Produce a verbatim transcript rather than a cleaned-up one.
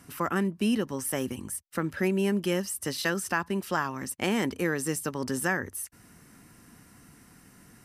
for unbeatable savings, from premium gifts to show-stopping flowers and irresistible desserts.